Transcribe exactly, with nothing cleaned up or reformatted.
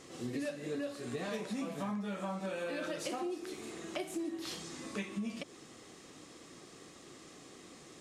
Techniek van de, van de stad. Ethniek. Ethniek. Techniek.